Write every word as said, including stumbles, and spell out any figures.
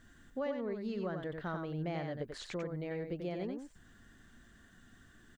When were you undercome a man of extraordinary beginnings?